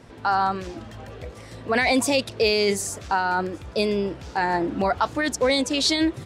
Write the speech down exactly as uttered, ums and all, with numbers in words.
Um, when our intake is um, in uh, more upwards orientation,